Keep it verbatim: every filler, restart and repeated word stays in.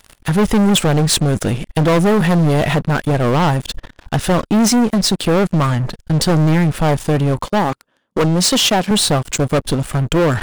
Everything was running smoothly, and although Henriette had not yet arrived, I felt easy and secure of mind until nearing five thirty o'clock, when Missus Shadd herself drove up to the front door.